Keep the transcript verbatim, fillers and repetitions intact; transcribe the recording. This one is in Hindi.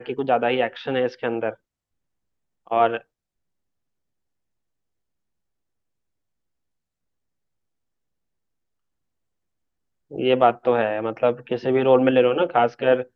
कि कुछ ज्यादा ही एक्शन है इसके अंदर। और ये बात तो है, मतलब किसी भी रोल में ले लो ना, खासकर